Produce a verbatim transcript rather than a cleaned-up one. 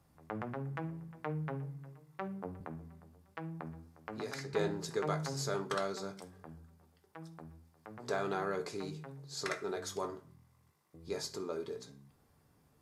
Yes, again, to go back to the sound browser, down arrow key, select the next one, yes to load it.